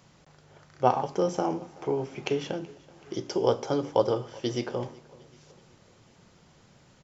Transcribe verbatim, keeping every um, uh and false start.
But after some provocation it took a turn for the physical